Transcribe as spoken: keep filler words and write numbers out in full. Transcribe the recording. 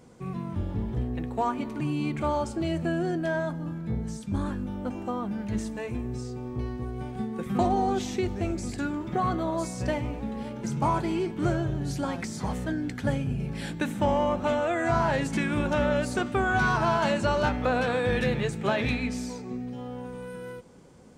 and quietly draws nearer now, a smile upon his face. Before she thinks to run or stay, his body blurs like softened clay. Before her eyes, to her surprise, a leopard in his place.